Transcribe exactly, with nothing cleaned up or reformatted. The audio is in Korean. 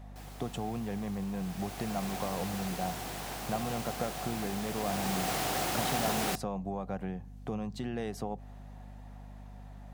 또 좋은 열매 맺는 못된 나무가 없느니라. 나무는 각각 그 열매로 아느니 가시나무에서 무화과를 또는 찔레에서